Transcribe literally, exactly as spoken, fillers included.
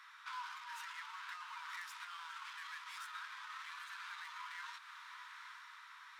Se llevó a cabo la gesta independentista en el territorio